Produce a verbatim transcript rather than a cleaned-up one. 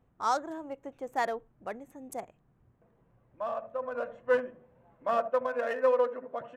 ఆగ్రహం వ్యక్తం చేశారు బండి సంజయ్. మా అత్తమ్మ చచ్చిపోయింది, మా అత్తమ్మది ఐదవ రోజు పక్షి